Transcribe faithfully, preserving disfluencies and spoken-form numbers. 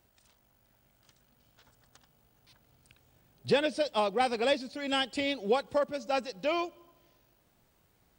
Genesis, uh, rather Galatians three nineteen, what purpose does it do?